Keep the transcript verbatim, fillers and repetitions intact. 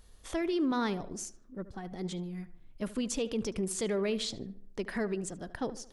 Thirty miles, replied the engineer, if we take into consideration the curvings of the coast.